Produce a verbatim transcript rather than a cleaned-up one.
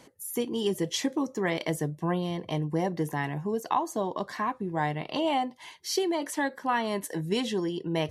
Sydney is a triple threat as a brand and web designer who is also a copywriter, and she makes her clients visually make